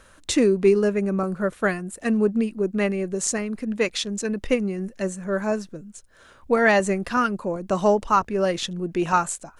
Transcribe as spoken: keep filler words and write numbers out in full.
to be living among her friends and would meet with many of the same convictions and opinions as her husband's, whereas in Concord the whole population would be hostile.